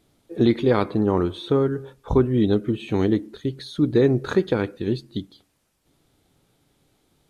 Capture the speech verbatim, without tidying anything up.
L'éclair atteignant le sol produit une impulsion électrique soudaine très caractéristique.